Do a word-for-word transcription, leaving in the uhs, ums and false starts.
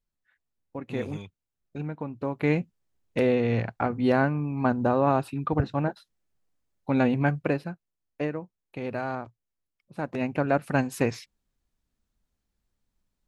porque un- Ujú. él me contó que eh, habían mandado a cinco personas con la misma empresa, pero que era, o sea, tenían que hablar francés.